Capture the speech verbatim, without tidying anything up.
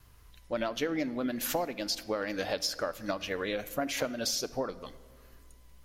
When Algerian women fought against wearing the headscarf in Algeria, French feminists supported them.